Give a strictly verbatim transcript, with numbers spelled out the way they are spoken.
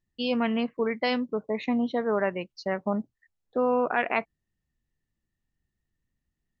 কি মানে full time profession হিসাবে ওরা দেখছে এখন। তো আর এক